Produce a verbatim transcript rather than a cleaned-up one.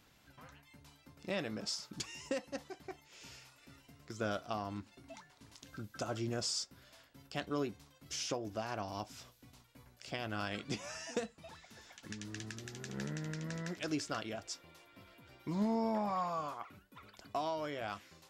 And it missed. Because the um, dodginess, can't really show that off, can I? At least not yet. Oh yeah,